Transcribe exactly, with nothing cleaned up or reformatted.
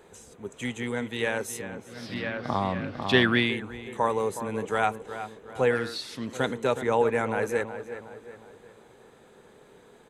with Juju, M V S, and, um, Jay Reed, Carlos, and then the draft players from Trent McDuffie all the way down to Isaiah.